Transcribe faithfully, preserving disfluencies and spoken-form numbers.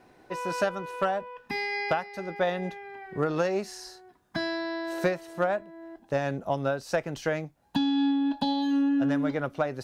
It's the seventh fret, back to the bend, release, fifth fret, then on the second string, and then we're going to play the